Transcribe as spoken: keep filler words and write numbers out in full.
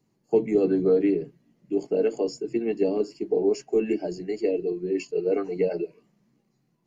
خب یادگاریه. دختره خواسته فیلم جهازی که باباش کلی هزینه کرده و بهش داده رو نگه داره.